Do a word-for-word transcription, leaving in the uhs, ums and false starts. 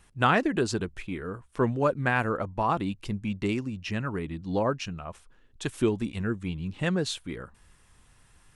Neither does it appear from what matter a body can be daily generated large enough to fill the intervening hemisphere.